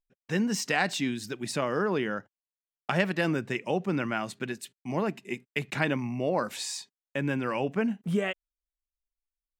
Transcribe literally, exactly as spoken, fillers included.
then the statues that we saw earlier, I have it down that they open their mouths, but it's more like it, it kind of morphs and then they're open. Yeah.